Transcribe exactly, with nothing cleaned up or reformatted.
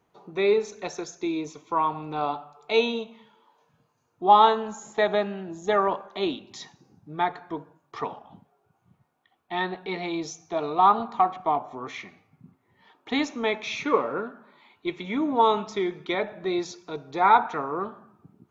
This S S D is from the A one seven zero eight MacBook Pro, and it is the long touch bar version. Please make sure if you want to get this adapter